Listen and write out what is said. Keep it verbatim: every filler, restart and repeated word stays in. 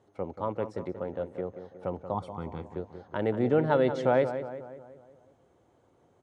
from complexity point of view, from cost point of view. And if we don't have a choice,